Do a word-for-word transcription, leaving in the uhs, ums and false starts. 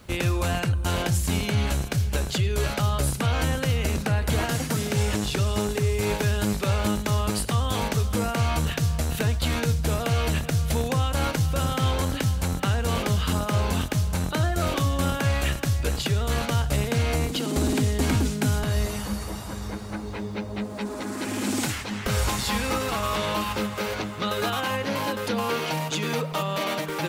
When I see that you are smiling back at me, you're leaving burn marks on the ground. Thank you, God, for what I found. I don't know how, I don't know why, but you're my angel in the night. You are my light in the dark. You are the